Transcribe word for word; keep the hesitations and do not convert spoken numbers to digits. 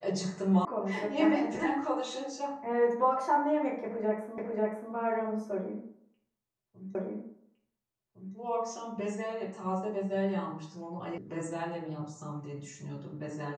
Acıktım va Konuşurken. yemekten konuşunca. Evet, bu akşam ne yemek yapacaksın yapacaksın bari onu sorayım. Sorayım. Bu akşam bezelye, taze bezelye almıştım. Onu ay bezelye mi yapsam diye düşünüyordum. Bezel